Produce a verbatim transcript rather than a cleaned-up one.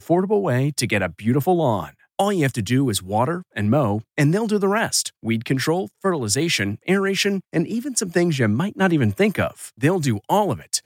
affordable way to get a beautiful lawn. All you have to do is water and mow, and they'll do the rest. Weed control, fertilization, aeration, and even some things you might not even think of. They'll do all of it.